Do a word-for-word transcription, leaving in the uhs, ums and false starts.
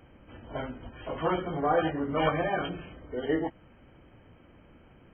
And a person writing with no hands, they're able